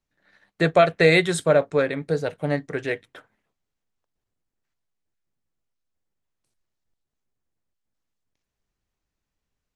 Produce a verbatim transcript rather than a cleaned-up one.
de parte de ellos para poder empezar con el proyecto.